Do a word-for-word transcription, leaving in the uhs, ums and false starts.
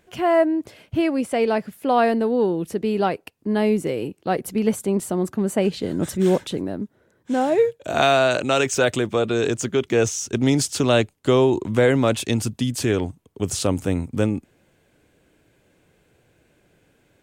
Um, here we say like a fly on the wall, to be like nosy, like to be listening to someone's conversation or to be watching them. No? Uh, not exactly, but uh, it's a good guess. It means to like go very much into detail with something. Then